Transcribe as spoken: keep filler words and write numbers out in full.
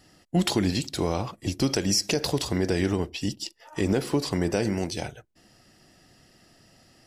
Outre les victoires, il totalise quatre autres médailles olympiques et neuf autres médailles mondiales.